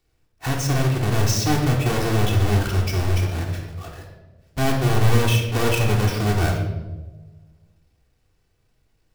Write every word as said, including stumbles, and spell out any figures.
حدسم که داره از سی تا پیاز ناجوری اخراج جرمش رو تعریف میکنه. بعد مامانش بارش رو به داشت رو ببر.